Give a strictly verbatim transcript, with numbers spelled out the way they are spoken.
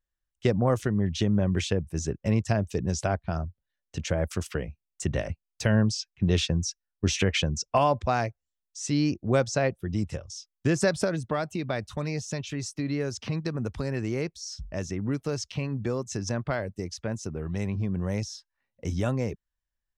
Get more from your gym membership. Visit anytime fitness dot com to try it for free today. Terms, conditions, restrictions all apply. See website for details. This episode is brought to you by twentieth Century Studios' Kingdom of the Planet of the Apes. As a ruthless king builds his empire at the expense of the remaining human race, a young ape